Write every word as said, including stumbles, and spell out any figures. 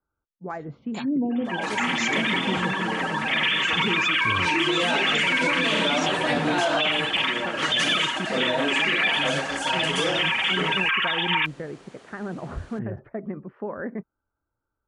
Why does she have to be? I wouldn't even barely take a Tylenol when I was pregnant before.